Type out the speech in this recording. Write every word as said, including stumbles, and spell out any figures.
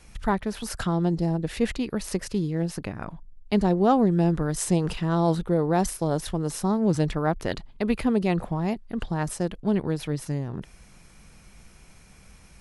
Practice was common down to fifty or sixty years ago, and I well remember seeing cows grow restless when the song was interrupted and become again quiet and placid when it was resumed.